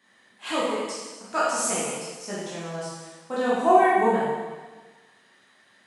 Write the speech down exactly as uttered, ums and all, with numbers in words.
Help it! I've got to say it, said the journalist. What a horrid woman!